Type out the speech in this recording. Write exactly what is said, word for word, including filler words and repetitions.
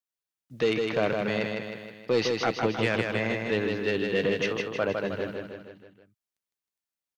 dedicarme, pues apoyarme desde el derecho para tener